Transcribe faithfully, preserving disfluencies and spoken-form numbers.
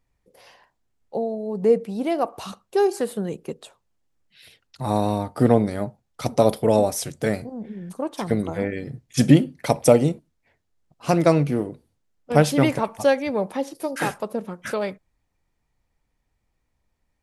어, 내 미래가 바뀌어 있을 수는 있겠죠. 아, 그렇네요. 갔다가 돌아왔을 때 음, 음, 그렇지 지금 않을까요? 내 집이 갑자기 한강뷰 어, 집이 팔십 평대 아파트. 갑자기 뭐 팔십 평대 아파트로 바뀌어